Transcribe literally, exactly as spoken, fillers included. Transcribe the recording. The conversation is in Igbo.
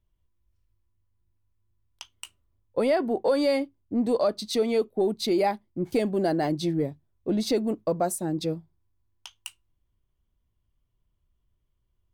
Onye bụ onye ndu ọchịchị onye kwuo uche ya nke mbụ na Naịjirịa? Olusegun Obasanjo.